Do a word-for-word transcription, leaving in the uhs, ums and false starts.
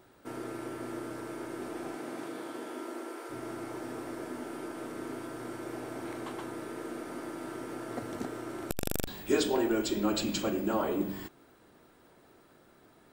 Here's one he wrote in nineteen twenty-nine.